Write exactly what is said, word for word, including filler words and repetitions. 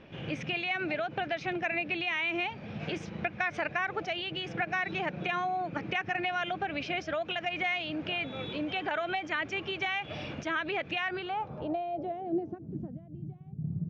इसके लिए हम विरोध प्रदर्शन करने के लिए आए हैं। इस प्रकार सरकार को चाहिए कि इस प्रकार की हत्याओं हत्या करने वालों पर विशेष रोक लगाई जाए, इनके इनके घरों में जांचें की जाए, जहां भी हथियार मिले इन्हें जो है उन्हें सख्त सजा दी जाए।